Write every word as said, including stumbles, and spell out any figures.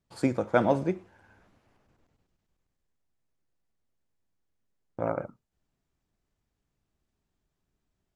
شخصيتك، فاهم قصدي؟ ف-